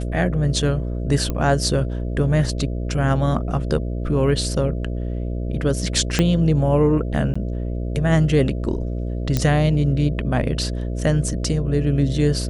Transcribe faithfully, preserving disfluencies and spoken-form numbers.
adventure. This was a domestic drama of the purest sort. It was extremely moral and evangelical, designed indeed by its sensitively religious